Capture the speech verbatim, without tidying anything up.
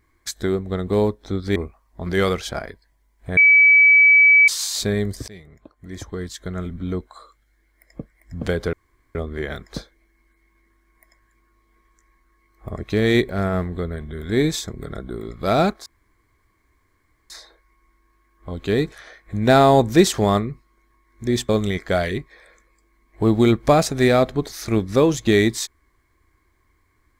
Two, I'm gonna go to the on the other side, and same thing. This way it's gonna look better on the end. Okay, I'm gonna do this, I'm gonna do that. Okay, now this one, this only guy, we will pass the output through those gates